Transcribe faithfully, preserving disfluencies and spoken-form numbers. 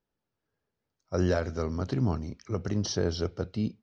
Al llarg del matrimoni, la princesa patí